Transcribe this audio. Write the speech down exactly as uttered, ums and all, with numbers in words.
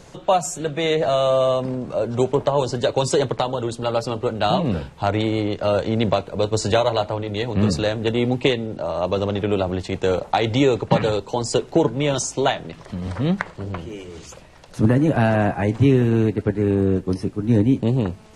Lepas lebih um, dua puluh tahun sejak konsert yang pertama seribu sembilan ratus sembilan puluh enam, hmm. hari uh, ini bersejarah lah tahun ini eh, untuk hmm. Slam. Jadi mungkin uh, Abang Zamani dulu lah boleh cerita idea kepada konsert Kurnia Slam ni. Hmm. Okay. Sebenarnya uh, idea daripada konsert Kurnia ni hmm.